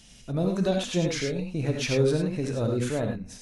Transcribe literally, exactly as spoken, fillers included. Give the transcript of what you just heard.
Among the Dutch gentry he had chosen his early friends.